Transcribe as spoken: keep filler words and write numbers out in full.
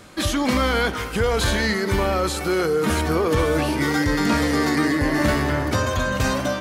Κι όσοι είμαστε φτωχοί